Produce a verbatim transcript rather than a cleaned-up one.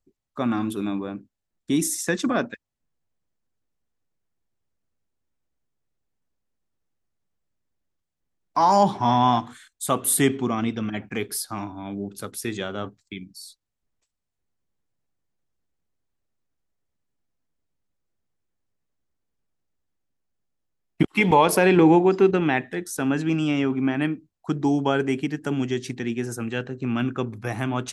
का नाम सुना हुआ है। यही सच बात है? आ हाँ, सबसे पुरानी द मैट्रिक्स, हाँ हाँ, वो सबसे ज्यादा फेमस। क्योंकि बहुत सारे लोगों को तो द मैट्रिक्स समझ भी नहीं आई होगी। मैंने खुद दो बार देखी थी, तब मुझे अच्छी तरीके से समझा था कि मन का वहम और